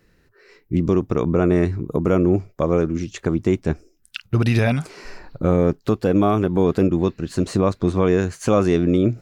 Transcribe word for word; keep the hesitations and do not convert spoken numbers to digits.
výboru pro obrany, obranu. Pavel Růžička, vítejte. Dobrý den. To téma, nebo ten důvod, proč jsem si vás pozval, je zcela zjevný.